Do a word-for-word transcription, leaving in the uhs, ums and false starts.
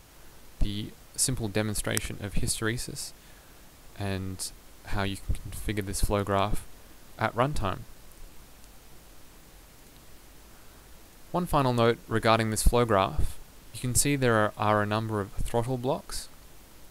the simple demonstration of hysteresis and how you can configure this flow graph at runtime. One final note regarding this flow graph, you can see there are, are a number of throttle blocks.